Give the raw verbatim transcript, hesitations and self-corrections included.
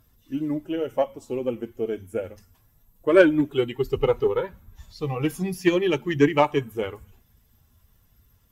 il nucleo è fatto solo dal vettore zero. Qual è il nucleo di questo operatore? Sono le funzioni la cui derivata è zero.